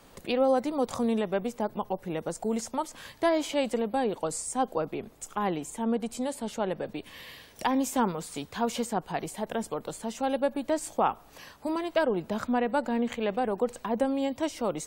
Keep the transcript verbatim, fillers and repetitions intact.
პირველადი მოთხოვნილებების დაკმაყოფილებას გულისხმობს და ეს შეიძლება იყოს საკვები, წყალი, სამედიცინო საშუალებები, ტანისამოსი, თავშესაფარი, სატრანსპორტო საშუალებები და სხვა. ჰუმანიტარული დახმარება განიხილება როგორც ადამიანთა შორის